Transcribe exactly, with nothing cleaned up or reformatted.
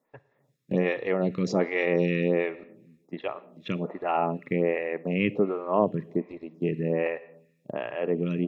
è, è una cosa che diciamo, diciamo ti dà anche metodo, no? Perché ti richiede eh, regolarità